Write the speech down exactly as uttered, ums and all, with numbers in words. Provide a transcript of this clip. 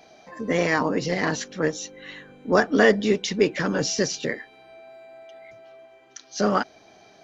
they always asked was, what led you to become a sister? So